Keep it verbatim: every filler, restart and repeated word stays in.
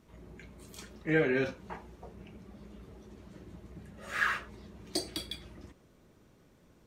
Here it is.